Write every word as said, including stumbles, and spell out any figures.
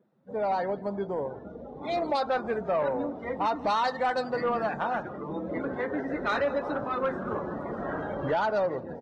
ಐವತ್ತು ಮಂದಿದು ಏನ್ ಮಾತಾಡ್ತಿರ್ತಾವ ಆ ತಾಜ್ ಗಾರ್ಡನ್ ದಲ್ಲಿ ಹೋದ ಕೆಪಿಸಿಸಿ ಕಾರ್ಯಾಧ್ಯಕ್ಷರು ಭಾಗವಹಿಸಿದ್ರು ಯಾರು ಅವರು